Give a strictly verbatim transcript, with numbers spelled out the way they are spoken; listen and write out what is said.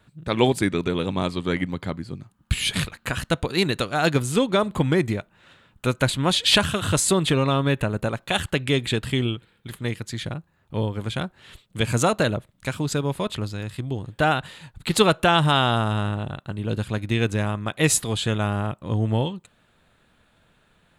אתה לא רוצה להידרדר לרמה הזאת ולהגיד מכבי זונה. פשך, לקחת פה, הנה, אגב, זו גם קומדיה. אתה ממש שחר חסון של עולם המטל, אתה לקחת גג שהתחיל לפני חצי שעה, או רבע שעה, וחזרת אליו. ככה הוא עושה בהופעות שלו, זה חיבור. אתה, בקיצור, אתה, ה... אני לא יודע איך להגדיר את זה, המאסטרו של ההומור.